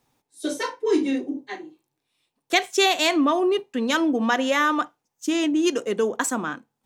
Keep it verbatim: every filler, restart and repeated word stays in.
so sappo e joyi ut ari chrétien en mawnittu ñalngu Mariama ceeniiɗo e dow asaman